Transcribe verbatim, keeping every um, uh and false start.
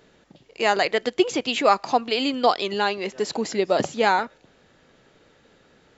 ya like the the things they teach you are completely not in line with the school syllabus ya